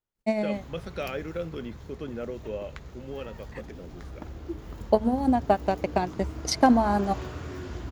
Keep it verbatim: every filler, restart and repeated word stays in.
じゃあ、ええ。まさかアイルランドに行くことになろうとは思わなかったって感じですか？思わなかったって感じです。しかもあの